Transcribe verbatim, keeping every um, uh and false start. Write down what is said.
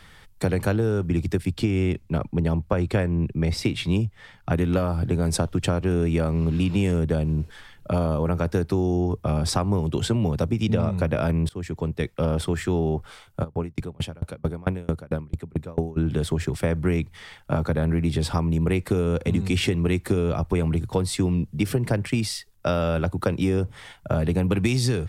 kadang-kadang bila kita fikir nak menyampaikan message ni adalah dengan satu cara yang linear dan uh, orang kata tu uh, sama untuk semua, tapi tidak hmm. keadaan social context, uh, social uh, politika masyarakat, bagaimana keadaan mereka bergaul, the social fabric, uh, keadaan religious harmony mereka, education hmm. mereka, apa yang mereka consume. Different countries Uh, lakukan ia uh, dengan berbeza.